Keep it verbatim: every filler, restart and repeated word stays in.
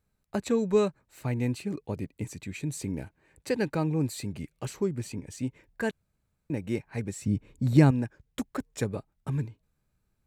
ꯑꯆꯧꯕ financial audit ꯏꯟꯁꯇꯤꯇ꯭ꯌꯨꯁꯟꯁꯤꯡꯅ ꯆꯠꯅ-ꯀꯥꯡꯂꯣꯟꯁꯤꯡꯒꯤ ꯑꯁꯣꯏꯕꯁꯤꯡ ꯑꯁꯤ ꯀꯔꯝꯅ ꯁꯤꯖꯤꯟꯅꯒꯦ ꯍꯥꯏꯕꯁꯤ ꯌꯥꯝꯅ ꯇꯨꯀꯠꯆꯕ ꯑꯃꯅꯤ꯫